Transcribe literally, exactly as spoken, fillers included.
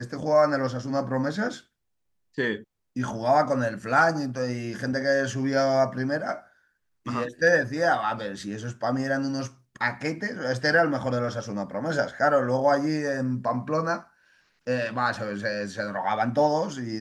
este jugaba en el Osasuna Promesas. Sí. Y jugaba con el Flan y, todo, y gente que subía a primera. Y Ajá. este decía, a ver, si esos para mí eran unos paquetes, este era el mejor de los Osasuna Promesas. Claro, luego allí en Pamplona, eh, bah, se, se, se drogaban todos y